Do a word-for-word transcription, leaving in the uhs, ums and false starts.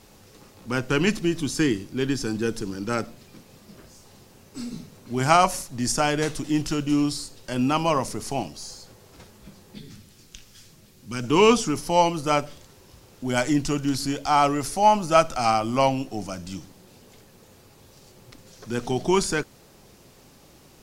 But permit me to say, ladies and gentlemen, that we have decided to introduce a number of reforms. But those reforms that we are introducing are reforms that are long overdue. The cocoa sector